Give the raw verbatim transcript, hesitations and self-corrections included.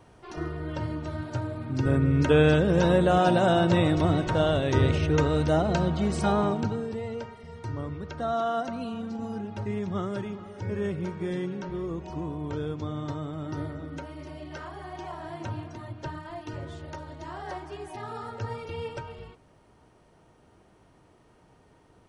नंद लाला ने माता यशोदा जी सांभरे, ममतानी मूर्ति मारी रही गई गोकुल मां।